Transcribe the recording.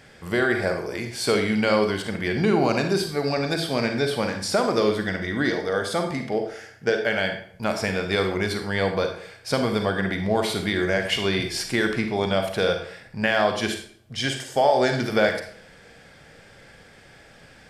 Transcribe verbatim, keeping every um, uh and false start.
very heavily, so you know there's going to be a new one, and this is the one, and this one, and this one, and some of those are going to be real. There are some people that, and I'm not saying that the other one isn't real, but some of them are going to be more severe and actually scare people enough to now just just fall into the vaccine.